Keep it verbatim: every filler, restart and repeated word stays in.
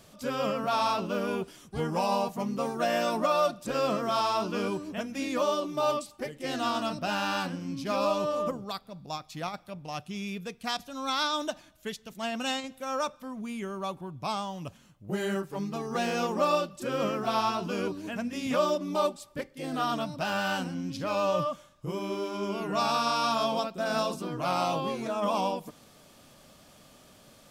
Tooraloo. We're all from the railroad, Tooraloo, and the old moke's picking on a banjo. Rock-a-block, chock-a-block, heave the capstan round, fish the flaming anchor up, for we are outward bound. We're from the railroad, Tooraloo, and the old moke's picking on a banjo. Hoorah, what the hell's the row? We are all from